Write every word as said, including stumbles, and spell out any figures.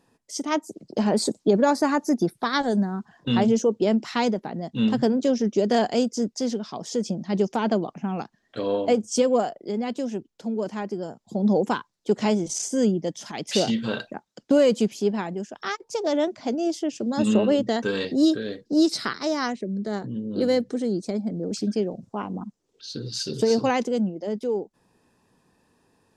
是他自还是也不知道是他自己发的呢、嗯、还是说别人拍的，反正他可能就是觉得、嗯、哎这这是个好事情，他就发到网上了、哦、哎结果人家就是通过他这个红头发就开始肆意的揣测批判，对，去批判，就说啊这个人肯定是什么所谓的医、嗯、医茶呀什么的、嗯、因为不是以前很流行这种话吗？是是，所以后来这个女的就